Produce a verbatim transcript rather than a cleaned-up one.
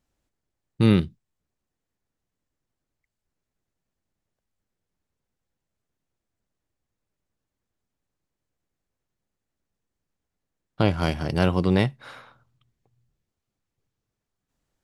うん。はいはいはい。なるほどね。